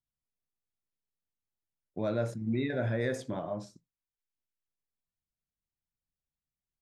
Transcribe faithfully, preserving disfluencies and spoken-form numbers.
ولا سمير هيسمع اصلا.